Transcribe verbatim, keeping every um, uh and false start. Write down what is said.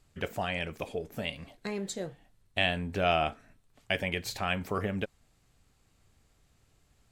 defiant of the whole thing. I am too. And uh, I think it's time for him to